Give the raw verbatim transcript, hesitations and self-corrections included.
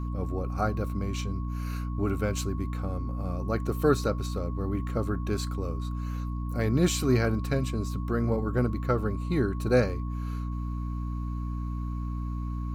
of what high definition would eventually become, uh, like the first episode where we covered Disclose. I initially had intentions to bring what we're going to be covering here today